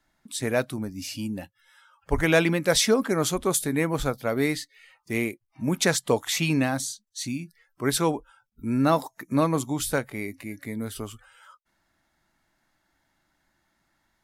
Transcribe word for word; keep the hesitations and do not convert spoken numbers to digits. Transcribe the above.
será tu medicina. Porque la alimentación que nosotros tenemos a través de muchas toxinas, ¿sí? Por eso no, no nos gusta que, que, que nuestros